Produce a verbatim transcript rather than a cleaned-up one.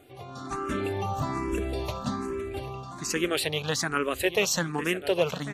Y seguimos en Iglesia en Albacete, es el momento del rincón.